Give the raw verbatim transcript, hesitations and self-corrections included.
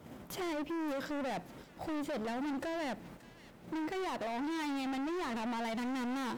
ใช่พี่คือแบบคุยเสร็จแล้วมันก็แบบมันก็อยากร้องไห้ไงมันไม่อยากทำอะไรทั้งนั้นอ่ะ